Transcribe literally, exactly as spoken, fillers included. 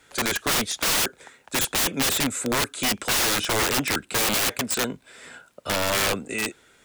to this great start, despite missing four key players who were injured. Kenny Atkinson, um, it,